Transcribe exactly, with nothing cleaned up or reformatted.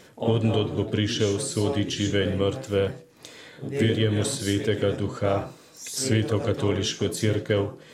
odnud, bo prišiel súdiť živé i mŕtve. Vierujeme Svätého Ducha, Svätokatolícku cirkev,